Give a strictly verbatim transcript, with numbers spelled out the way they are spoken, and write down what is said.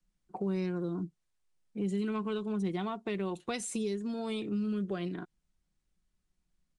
Acuerdo. Ese sí no me acuerdo cómo se llama, pero pues sí es muy, muy buena.